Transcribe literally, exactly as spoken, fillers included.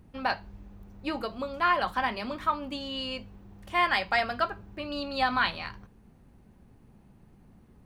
แบบอยู่กับมึงได้เหรอขนาดนี้มึงทำดีแค่ไหนไปมันก็ไปมีเมียใหม่อ่ะ